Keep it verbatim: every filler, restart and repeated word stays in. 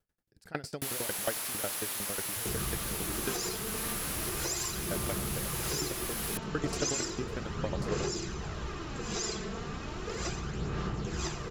It's kind of similar to like white sea bass fishing, where if you hit this, that's like it's pretty similar to bluefin as well. So